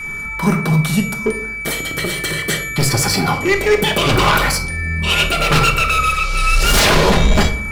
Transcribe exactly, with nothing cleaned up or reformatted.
Por poquito. ¿Qué estás haciendo? No lo hagas.